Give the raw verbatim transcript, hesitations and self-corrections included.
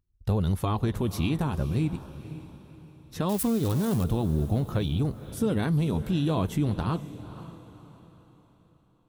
都能发挥出极大的威力。乔峰有那么多武功可以用，自然没有必要去用打